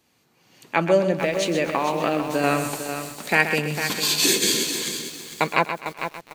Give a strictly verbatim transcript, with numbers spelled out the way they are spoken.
I'm willing to bet you that all of the packing. I'm, I'm, I'm, I'm,